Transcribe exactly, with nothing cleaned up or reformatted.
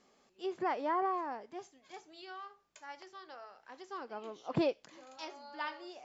is like ya lah that's that's me lor like I just want a I just want a government okay as bluntly